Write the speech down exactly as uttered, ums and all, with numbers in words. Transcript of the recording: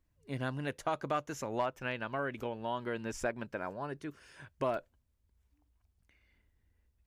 and I'm going to talk about this a lot tonight, and I'm already going longer in this segment than I wanted to, but